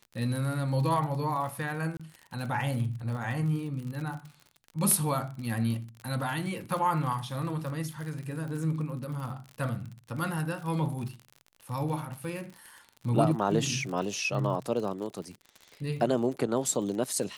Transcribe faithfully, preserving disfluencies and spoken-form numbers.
لان انا الموضوع موضوع فعلا. انا بعاني انا بعاني من ان انا، بص هو يعني انا بعاني طبعا عشان انا متميز في حاجه زي كده لازم يكون قدامها تمن تمنها ده هو مجهودي. فهو حرفيا لا مجهودي كله. معلش معلش انا مم. اعترض على النقطة دي. ليه؟ انا ممكن اوصل لنفس الحاجة